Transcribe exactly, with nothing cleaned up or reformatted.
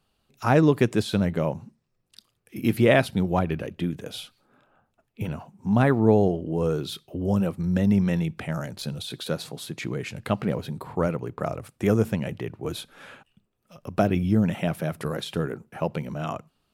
I look at this and I go, if you ask me, why did I do this? You know, my role was one of many, many parents in a successful situation, a company I was incredibly proud of. The other thing I did was about a year and a half after I started helping him out,